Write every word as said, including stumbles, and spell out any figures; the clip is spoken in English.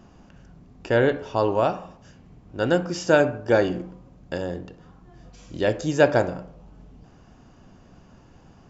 Carrot Halwa Nanakusa Gayu and Yakizakana